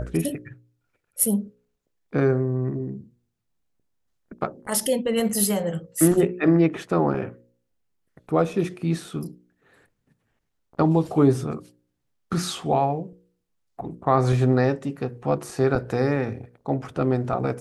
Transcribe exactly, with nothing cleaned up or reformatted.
Sim, Patrícia. sim. Hum, epá, Acho que é independente do género. a Sim. minha, a minha questão é, tu achas que isso é uma coisa pessoal, quase genética, pode ser até comportamental,